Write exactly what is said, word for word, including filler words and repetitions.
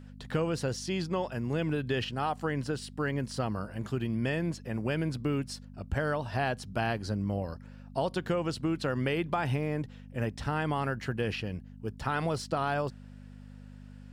Tecovas has seasonal and limited edition offerings this spring and summer, including men's and women's boots, apparel, hats, bags, and more. All Tecovas boots are made by hand in a time-honored tradition with timeless styles.